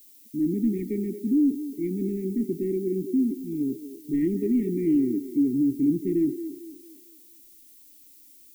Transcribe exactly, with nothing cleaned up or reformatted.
నెమ్మది మాట్లాడినప్పుడు ఏమన్నారంటే సితార గురించి బాగుంటుంది ఆమె ఫిలిం సిరీస్